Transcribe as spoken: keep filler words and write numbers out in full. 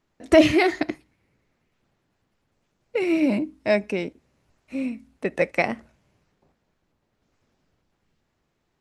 Ok, te toca.